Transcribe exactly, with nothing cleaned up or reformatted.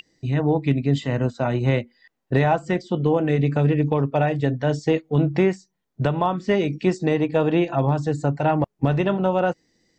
है वो किन किन शहरों से आई है। रियाद से एक सौ दो नई रिकवरी रिकॉर्ड पर आई, जद्दा से उनतीस, दम्माम से इक्कीस नई रिकवरी, अबहा से सत्रह, मदीना मुनव्वरा